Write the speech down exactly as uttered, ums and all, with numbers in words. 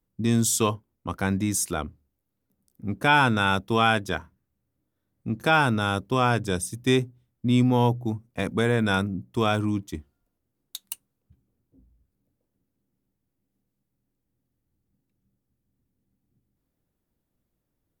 dị nsọ maka ndị Islam. Nke a na-atụ aja Nke a na-atụ aja site n'ime ọkụ, ekpere na ntụgharị uche.